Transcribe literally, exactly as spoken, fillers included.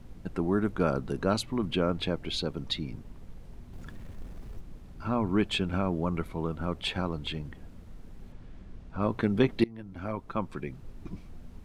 at the Word of God, the Gospel of John, chapter seventeen. How rich and how wonderful and how challenging, how convicting and how comforting.